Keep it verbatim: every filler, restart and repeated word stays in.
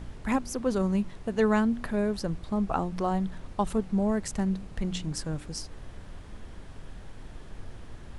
Perhaps it was only that the round curves and plump outline offered more extended pinching surface.